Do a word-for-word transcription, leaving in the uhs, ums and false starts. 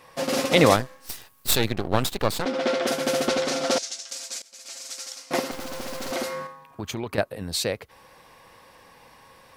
Anyway, so you can do one stickosser, which we'll look at in a sec.